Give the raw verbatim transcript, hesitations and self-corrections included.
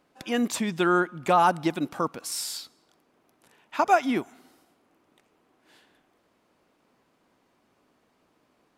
into their God-given purpose. How about you?